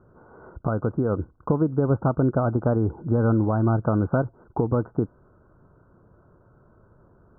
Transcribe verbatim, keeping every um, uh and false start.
भएको थियो। कोभिड व्यवस्थापनका अधिकारी जेरोन वाइमारका अनुसार कोभ्याक्स